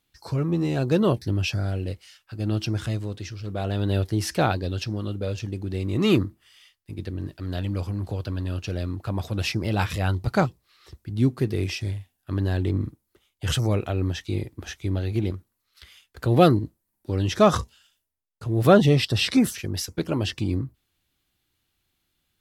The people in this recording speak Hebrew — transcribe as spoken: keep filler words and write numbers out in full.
כל מיני הגנות, למשל, הגנות שמחייבות אישור של בעלי מניות לעסקה, הגנות שמונעות בעיות של ניגודי עניינים, נגיד המנהלים לא יכולים למכור את המניות שלהם כמה חודשים אלא אחרי ההנפקה, בדיוק כדי שהמנהלים יחשבו על, על משקיע, משקיעים הרגילים. וכמובן, בואו לא נשכח, כמובן שיש תשקיף שמספק למשקיעים